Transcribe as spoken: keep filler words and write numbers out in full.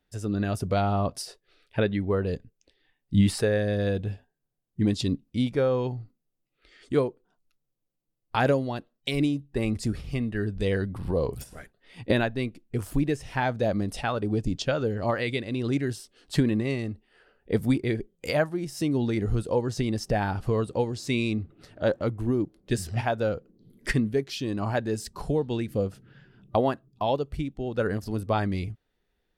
said something else about, how did you word it? You said, you mentioned ego. Yo, I don't want anything to hinder their growth. Right. And I think if we just have that mentality with each other, or again, any leaders tuning in, if we, if every single leader who's overseeing a staff, who is overseeing a, a group, just mm-hmm. had the conviction or had this core belief of, I want all the people that are influenced by me